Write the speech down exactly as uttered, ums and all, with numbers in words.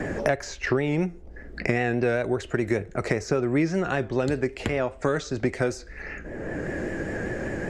extreme, and uh, it works pretty good. Okay, so the reason I blended the kale first is because